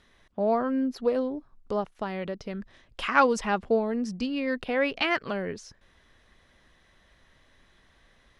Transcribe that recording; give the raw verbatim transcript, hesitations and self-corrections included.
"Horns, Will?" Bluff fired at him. "Cows have horns. Deer carry antlers."